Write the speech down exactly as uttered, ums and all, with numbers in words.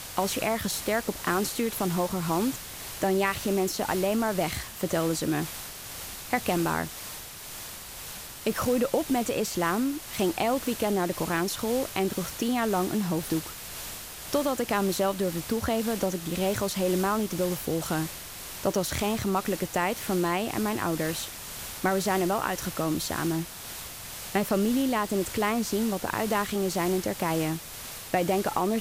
Als je ergens sterk op aanstuurt van hogerhand, dan jaag je mensen alleen maar weg, vertelde ze me. Herkenbaar. Ik groeide op met de islam, ging elk weekend naar de Koranschool en droeg tien jaar lang een hoofddoek. Totdat ik aan mezelf durfde toegeven dat ik die regels helemaal niet wilde volgen. Dat was geen gemakkelijke tijd voor mij en mijn ouders. Maar we zijn er wel uitgekomen samen. Mijn familie laat in het klein zien wat de uitdagingen zijn in Turkije. Wij denken anders